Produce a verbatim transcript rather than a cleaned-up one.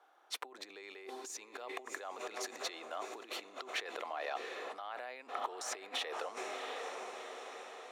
ജാജ്പൂർ ജില്ലയിലെ സിംഗാപൂർ ഗ്രാമത്തിൽ സ്ഥിതി ചെയ്യുന്ന ഒരു ഹിന്ദു ക്ഷേത്രമായ നാരായൺ ഗോസെയിൻ ക്ഷേത്രം